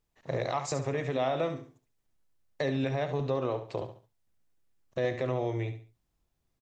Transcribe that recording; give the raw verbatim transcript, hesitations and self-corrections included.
آه، احسن فريق في العالم اللي هياخد دوري الابطال، ايا كان هو مين.